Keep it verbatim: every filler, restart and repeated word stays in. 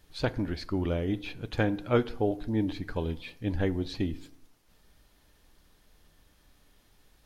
Secondary school age attend Oath Hall Community College in Haywards Heath.